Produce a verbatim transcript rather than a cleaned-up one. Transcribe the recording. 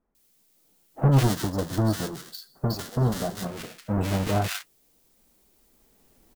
Hundreds of observers who were filmed that night and went back.